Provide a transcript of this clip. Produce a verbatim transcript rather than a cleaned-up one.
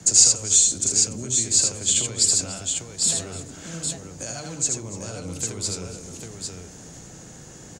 It's a selfish, it's a, it would be a selfish choice to not sort of, sort of, I wouldn't say we wouldn't let him if there was a, if there was a